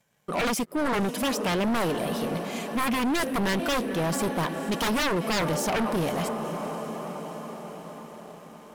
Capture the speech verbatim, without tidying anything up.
olisi kuulunut vastailla maileihin. Voidaan miettimään kaikkea sitä, mikä joulukaudessa on pielessä.